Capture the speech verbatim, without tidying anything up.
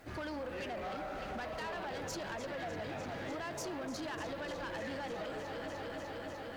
குழு உறுப்பினர்கள், வட்டார வளர்ச்சி அலுவலர்கள், ஊராட்சி ஒன்றிய அலுவலக அதிகாரிகள்